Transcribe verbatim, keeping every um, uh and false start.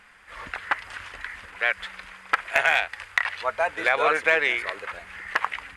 that what are these laboratory all the time?